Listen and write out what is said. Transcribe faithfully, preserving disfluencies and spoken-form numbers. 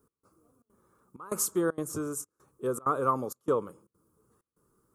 My experiences is it almost killed me.